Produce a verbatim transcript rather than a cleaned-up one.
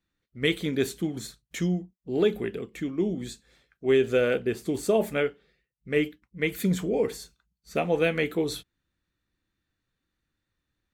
making these tools too liquid or too loose with uh, this tool softener make make things worse. Some of them may cause